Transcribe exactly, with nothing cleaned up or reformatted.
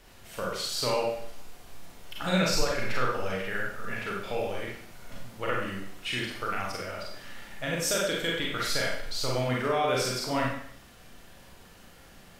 first. So I'm going to select interpolate here, or interpolate, whatever you choose to pronounce it as. And it's set to fifty percent. So when we draw this, it's going